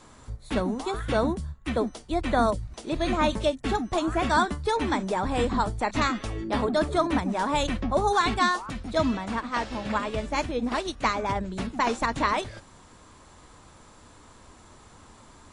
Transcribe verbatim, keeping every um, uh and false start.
數一數，讀一讀。呢本係極速拼寫講中文遊戲學習冊，有好多中文遊戲，好好玩噶。中文學校同華人社團可以大量免費索取。